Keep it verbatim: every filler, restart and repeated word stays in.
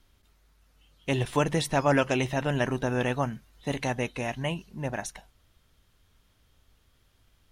El fuerte estaba localizado en la ruta de Oregón, cerca de Kearney, Nebraska.